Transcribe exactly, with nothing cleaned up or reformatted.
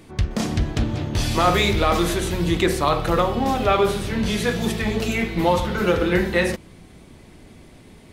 मैं अभी lab assistant जी के साथ खड़ा हूँ और लैब असिस्टेंट जी से पूछते हैं कि एक मॉस्किटो रेपेलेंट टेस्ट